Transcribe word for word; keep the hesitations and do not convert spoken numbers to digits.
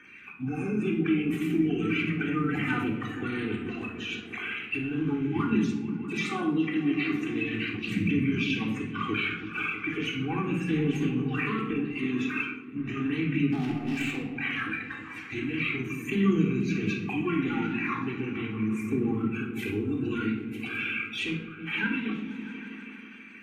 Rather than being foolish, you better have a plan in place. And number one is to start looking at your financials and give yourself a cushion. Because one of the things that will happen is there may be the initial panic, the initial fear that says, oh my God, how am I going to be able to afford fill in the blank? So having a